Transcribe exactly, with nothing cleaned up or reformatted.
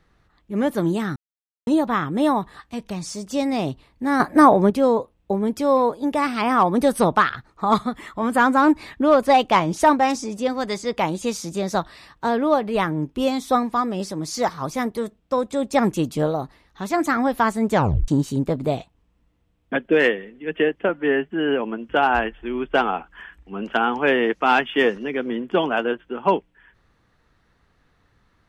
有没有怎么样？没有吧？没有。哎，赶时间哎，那那我们就我们就应该还好，我们就走吧。好、哦，我们常常如果在赶上班时间或者是赶一些时间的时候，呃，如果两边双方没什么事，好像就都就这样解决了，好像常常会发生这种情形，对不对？啊，对，而且特别是我们在实务上啊，我们常常会发现那个民众来的时候，